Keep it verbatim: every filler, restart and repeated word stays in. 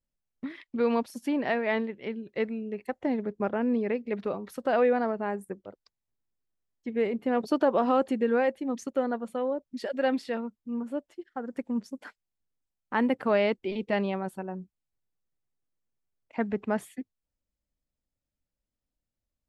بيبقوا مبسوطين قوي يعني، ال- ال- الكابتن اللي بتمرني رجل بتبقى مبسوطة قوي وانا بتعذب برضه. انت انت مبسوطة بقهاتي دلوقتي، مبسوطة وانا بصوت مش قادرة امشي اهو، انبسطتي حضرتك مبسوطة؟ عندك هوايات ايه تانية مثلا؟ تحب تمثل؟